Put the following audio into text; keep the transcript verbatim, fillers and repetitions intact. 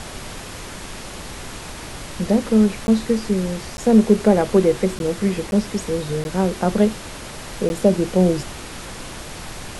D'accord, je pense que c'est ça ne coûte pas la peau des fesses non plus, je pense que c'est général. Après, et ça dépend aussi.